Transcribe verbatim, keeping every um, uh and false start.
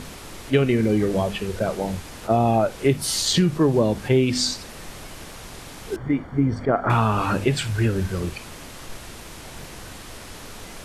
You don't even know you're watching it that long. Uh, it's super well paced. The, these guys, ah, it's really, really good.